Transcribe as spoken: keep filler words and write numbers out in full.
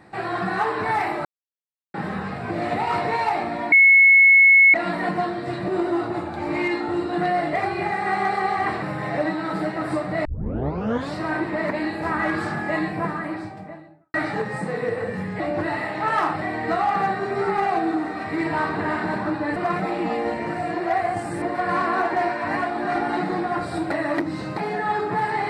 Deus, em nome